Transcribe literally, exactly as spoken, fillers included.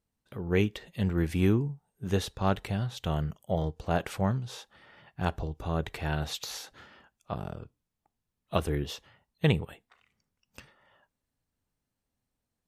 rate and review this podcast on all platforms, Apple Podcasts, uh, others. Anyway,